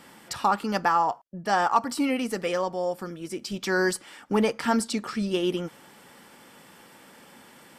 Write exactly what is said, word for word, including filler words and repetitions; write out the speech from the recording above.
talking about the opportunities available for music teachers when it comes to creating